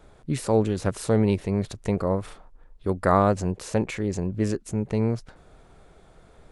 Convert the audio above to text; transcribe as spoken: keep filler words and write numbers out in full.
You soldiers have so many things to think of. Your guards and sentries and visits and things.